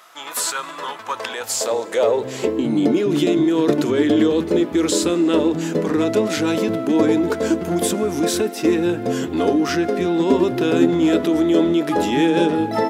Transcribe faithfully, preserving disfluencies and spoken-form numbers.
Но подлец солгал, и не мил ей мертвый летный персонал. Продолжает Боинг путь свой в высоте, но уже пилота нету в нем нигде.